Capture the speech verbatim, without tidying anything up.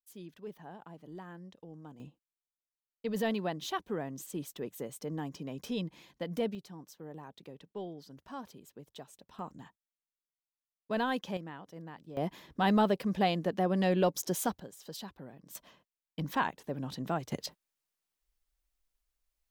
received with her either land or money. It was only when chaperones ceased to exist in nineteen eighteen that débutantes were allowed to go to balls and parties with just a partner. When I came out in that year, my mother complained that there were no lobster suppers for chaperones. In fact, they were not invited.